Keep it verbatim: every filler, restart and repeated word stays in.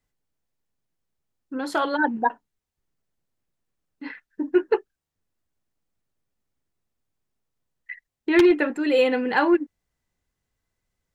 ما شاء الله هتضحك. يا ابني انت بتقول ايه؟ انا من اول